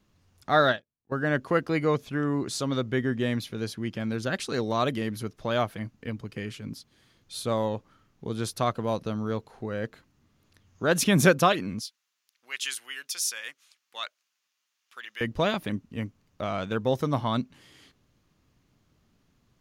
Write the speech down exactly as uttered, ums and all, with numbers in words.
All right. We're going to quickly go through some of the bigger games for this weekend. There's actually a lot of games with playoff im- implications. So we'll just talk about them real quick. Redskins at Titans, which is weird to say, but pretty big playoff. Im- im- uh, they're both in the hunt.